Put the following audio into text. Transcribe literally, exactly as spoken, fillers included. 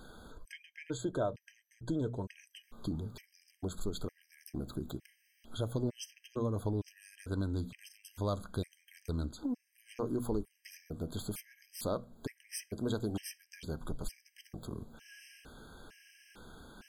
Classificado. Tinha contato. Tinha. Umas pessoas trabalham com a equipe. Já falou. Agora falou diretamente da equipe. Falar de quem? Exatamente. Eu falei. Portanto, esta sabe. Também já tenho da época passada.